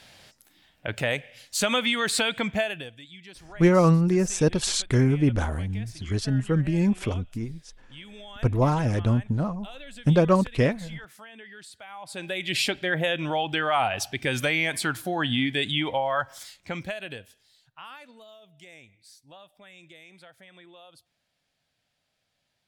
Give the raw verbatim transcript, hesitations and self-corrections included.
Okay? Some of you are so competitive that you just We are only a set of scurvy barons, risen from being flunkies. But why, I don't know, and I don't care. To your friend or your spouse, and they just shook their head and rolled their eyes because they answered for you that you are competitive. I love games, love playing games. Our family loves